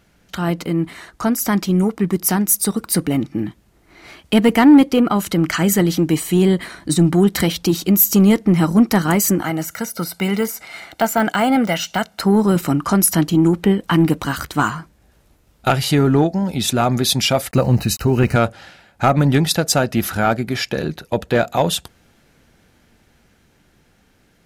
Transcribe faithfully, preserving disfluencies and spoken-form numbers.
Streit in Konstantinopel-Byzanz zurückzublenden. Er begann mit dem auf dem kaiserlichen Befehl symbolträchtig inszenierten Herunterreißen eines Christusbildes, das an einem der Stadttore von Konstantinopel angebracht war. Archäologen, Islamwissenschaftler und Historiker haben in jüngster Zeit die Frage gestellt, ob der Ausbruch